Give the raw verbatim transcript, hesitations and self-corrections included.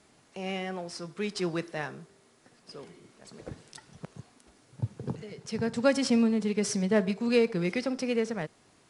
and also bridge with them. So that's my question. 네, 제가 두 가지 질문을 드리겠습니다. 미국의 그 외교 정책에 대해서 말.